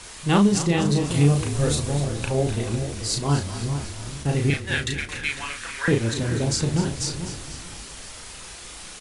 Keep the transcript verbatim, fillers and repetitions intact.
Now this damsel came up to Percival and told him, smiling, that if he lived, he would be one of the bravest and best of knights.